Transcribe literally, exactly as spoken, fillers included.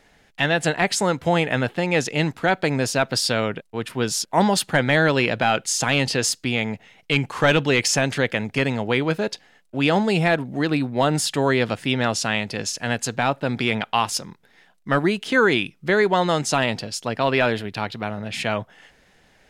And that's an excellent point. And the thing is, in prepping this episode, which was almost primarily about scientists being incredibly eccentric and getting away with it, we only had really one story of a female scientist, and it's about them being awesome. Marie Curie, very well-known scientist, like all the others we talked about on this show.